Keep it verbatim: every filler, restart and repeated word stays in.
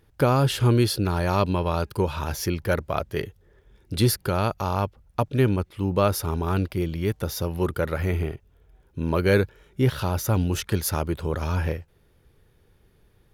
کاش ہم اس نایاب مواد کو حاصل کر پاتے جس کا آپ اپنے مطلوبہ سامان کے لیے تصور کر رہے ہیں، مگر یہ خاصا مشکل ثابت ہو رہا ہے۔